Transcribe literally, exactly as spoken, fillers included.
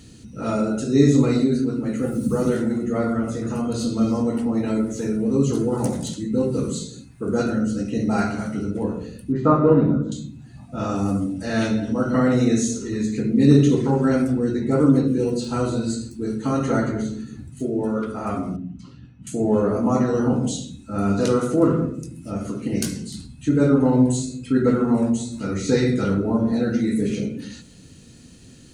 Uh, to the days of my youth with my twin brother, and we would drive around Saint Thomas, and my mom would point out and say, well, those are war homes. We built those for veterans. They came back after the war. We stopped building those. Um, and Mark Carney is, is committed to a program where the government builds houses with contractors for, um, for uh, modular homes uh, that are affordable uh, for Canadians. Two-bedroom homes, three-bedroom homes that are safe, that are warm, energy efficient.